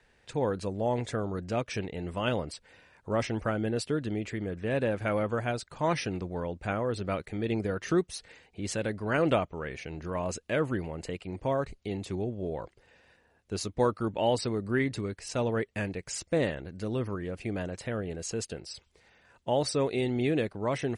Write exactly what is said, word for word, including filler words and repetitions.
towards a long-term reduction in violence. Russian Prime Minister Dmitry Medvedev, however, has cautioned the world powers about committing their troops. He said a ground operation draws everyone taking part into a war. The support group also agreed to accelerate and expand delivery of humanitarian assistance. Also in Munich, Russian